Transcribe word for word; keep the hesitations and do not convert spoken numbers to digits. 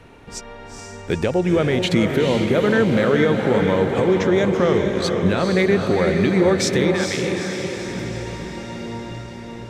The W M H T film Governor Mario Cuomo Poetry and Prose, nominated for a New York State Emmy.